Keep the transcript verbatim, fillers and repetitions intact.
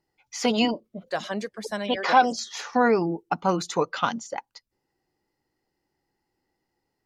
So you one hundred percent of your becomes days. True opposed to a concept.